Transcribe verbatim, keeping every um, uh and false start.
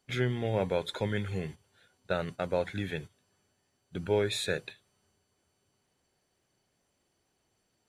dream more about coming home than about leaving, the boy said.